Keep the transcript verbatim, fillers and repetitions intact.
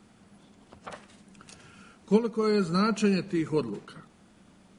Koliko je značenje tih odluka?